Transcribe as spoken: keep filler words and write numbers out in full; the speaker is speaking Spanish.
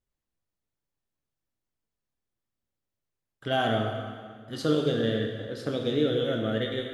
Claro, eso es lo que, eso es lo que digo yo, el Madrid